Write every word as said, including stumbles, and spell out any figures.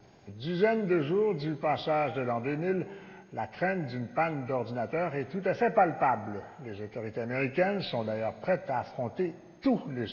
Dizaines de jours du passage de l'an deux mille, la crainte d'une panne d'ordinateur est tout à fait palpable. Les autorités américaines sont d'ailleurs prêtes à affronter tous les